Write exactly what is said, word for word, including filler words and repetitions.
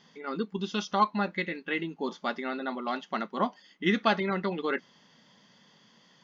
நீங்க வந்து புதுசா stock market and trading course பாத்தீங்கன்னா வந்து நம்ம லான்ச் பண்ண போறோம். இது பாத்தீங்கன்னா வந்து உங்களுக்கு ஒரு